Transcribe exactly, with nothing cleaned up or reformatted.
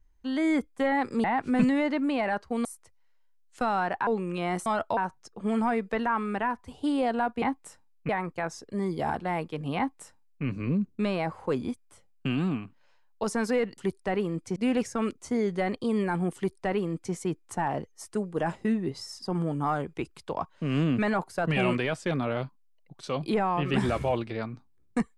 lite mer, men nu är det mer att hon för ångest och att hon har ju belamrat hela benet, Biancas nya lägenhet mm. med skit. Mm. Och sen så är det, flyttar in till, det är ju liksom tiden innan hon flyttar in till sitt så här stora hus som hon har byggt då. Mm. Men också att mer hon, om det senare också ja, i Villa Wahlgren.